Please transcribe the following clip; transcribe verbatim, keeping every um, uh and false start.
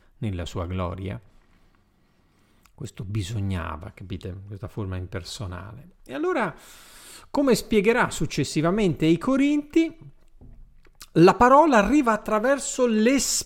nella sua gloria. Questo bisognava, capite? Questa forma impersonale. E allora, come spiegherà successivamente ai Corinti, la parola arriva attraverso l'espressione